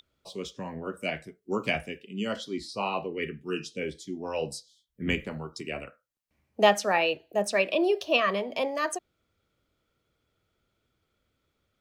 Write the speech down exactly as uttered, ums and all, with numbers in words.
also a strong work ethic, work ethic, and you actually saw the way to bridge those two worlds and make them work together. That's right. That's right. And you can, and, and that's